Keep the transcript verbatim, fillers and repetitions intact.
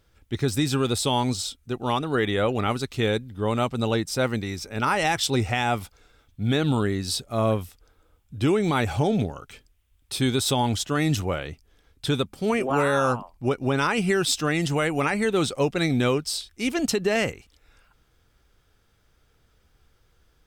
because these were the songs that were on the radio when I was a kid, growing up in the late seventies. And I actually have memories of doing my homework to the song Strange Way, to the point wow. where w- when I hear Strange Way, when I hear those opening notes, even today,